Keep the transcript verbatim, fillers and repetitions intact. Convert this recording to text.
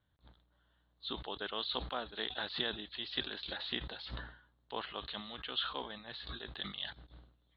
Su poderoso padre hacía difíciles las citas, por lo que muchos jóvenes le temían.